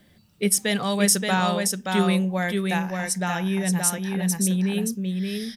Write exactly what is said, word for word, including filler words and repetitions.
It's been always it's been about always about doing work doing that work has value and has value and has meaning. Has meaning.